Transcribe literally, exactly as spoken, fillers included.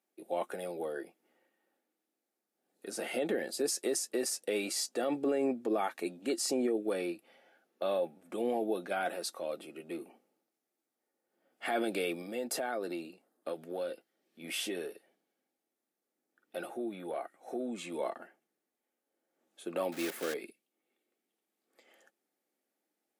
You're walking in worry. It's a hindrance. It's, it's, it's a stumbling block. It gets in your way of doing what God has called you to do. Having a mentality of what you should and who you are, whose you are. So don't be afraid.